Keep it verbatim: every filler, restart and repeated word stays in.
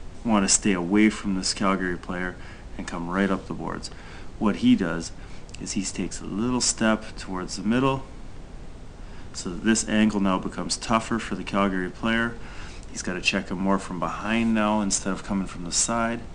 want to stay away from this Calgary player and come right up the boards. What he does is he takes a little step towards the middle, so that this angle now becomes tougher for the Calgary player. He's got to check him more from behind now instead of coming from the side.